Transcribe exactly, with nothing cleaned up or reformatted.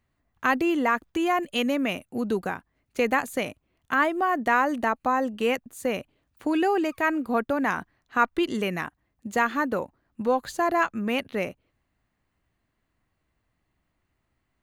ᱟᱹᱰᱤ ᱞᱟᱹᱠᱛᱤᱭᱟᱱ ᱮᱱᱮᱢᱮ ᱩᱫᱩᱜᱟ ᱪᱮᱫᱟᱜ ᱥᱮ ᱟᱭᱢᱟ ᱫᱟᱞᱼᱫᱟᱯᱟᱞ, ᱜᱮᱫ ᱥᱮ ᱯᱷᱩᱞᱟᱹᱣ ᱞᱮᱠᱟᱱ ᱜᱷᱚᱴᱚᱱᱟ ᱦᱟᱹᱯᱤᱫ ᱞᱮᱱᱟ ᱡᱟᱦᱟᱸ ᱫᱚ ᱵᱚᱠᱥᱟᱨ ᱟᱜ ᱢᱮᱫ ᱨᱮ